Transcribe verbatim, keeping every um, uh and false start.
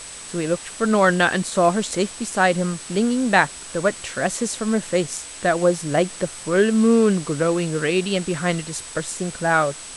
So he looked for Norna and saw her safe beside him, flinging back the wet tresses from her face that was like the full moon glowing radiant behind a dispersing cloud.